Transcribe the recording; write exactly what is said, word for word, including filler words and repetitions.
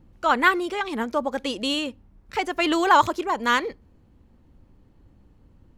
ก่อนหน้านี้ก็ยังเห็นทำตัวปกติดีใครจะไปรู้ล่ะว่าเขาคิดแบบนั้น